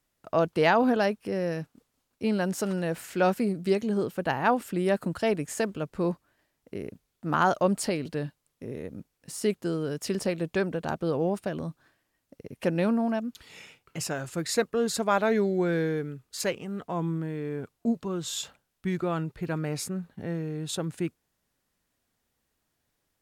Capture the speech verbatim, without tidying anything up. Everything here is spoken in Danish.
og det er jo heller ikke øh, en eller anden sådan øh, fluffy virkelighed, for der er jo flere konkrete eksempler på øh, meget omtalte, øh, sigtede, tiltalte dømte, der er blevet overfaldet. Kan du nævne nogle af dem? Altså for eksempel så var der jo øh, sagen om øh, ubådsbyggeren Peter Madsen, øh, som fik